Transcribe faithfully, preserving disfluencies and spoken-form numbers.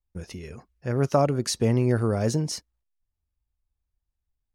with you. Ever thought of expanding your horizons?